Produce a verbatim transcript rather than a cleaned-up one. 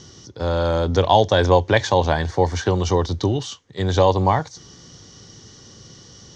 uh, er altijd wel plek zal zijn voor verschillende soorten tools in dezelfde markt.